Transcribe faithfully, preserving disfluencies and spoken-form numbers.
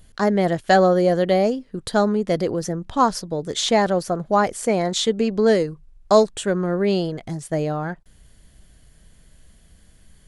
I met a fellow the other day who told me that it was impossible that shadows on white sand should be blue, ultramarine as they are.